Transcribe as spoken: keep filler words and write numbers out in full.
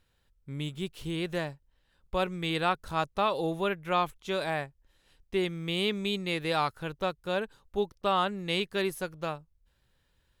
मिगी खेद ऐ, पर मेरा खाता ओवरड्राफ्ट च ऐ ते में म्हीने दे आखर तक्कर भुगतान नेईं करी सकदा।